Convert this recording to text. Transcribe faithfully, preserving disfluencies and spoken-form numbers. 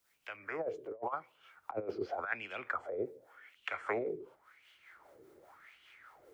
També es troba al succedani del cafè, cafè